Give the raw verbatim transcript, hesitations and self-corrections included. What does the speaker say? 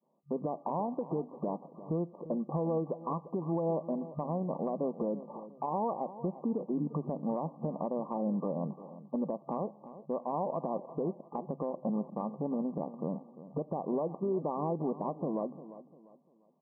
They've got all the good stuff, shirts and polos, activewear, and fine leather goods, all at fifty to eighty percent less than other high-end brands. And the best part? They're all about safe, ethical, and responsible manufacturing. Get that luxury vibe without the luxury.